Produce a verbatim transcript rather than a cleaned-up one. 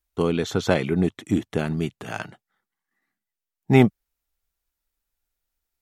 toillessa säilynyt yhtään mitään. Niin